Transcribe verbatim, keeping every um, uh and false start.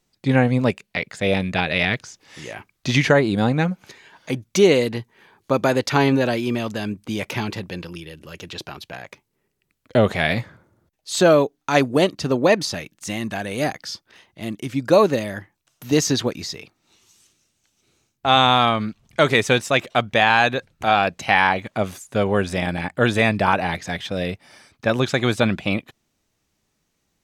Do you know what I mean? Like X A N dot A X. Yeah. Did you try emailing them? I did, but by the time that I emailed them, the account had been deleted. Like, it just bounced back. Okay. So I went to the website, Xan dot A X, and if you go there, this is what you see. Um. Okay, so it's like a bad uh, tag of the word Xan, or Xan dot A X, actually, that looks like it was done in Paint.